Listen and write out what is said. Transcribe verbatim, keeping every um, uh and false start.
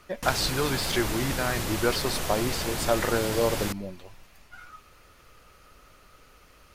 Ha sido distribuida en diversos países alrededor del mundo.